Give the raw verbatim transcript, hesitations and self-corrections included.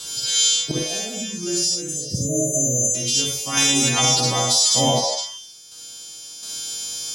Whenever you listen to Paul and you're finding out about Saul,